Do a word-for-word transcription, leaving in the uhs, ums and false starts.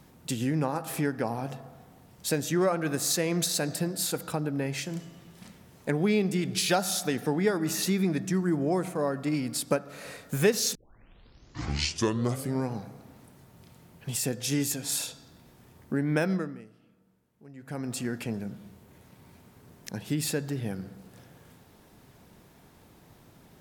Do you not fear God, since you are under the same sentence of condemnation? And we indeed justly, for we are receiving the due reward for our deeds. But this has done nothing wrong. And he said, Jesus, remember me when you come into your kingdom. And he said to him,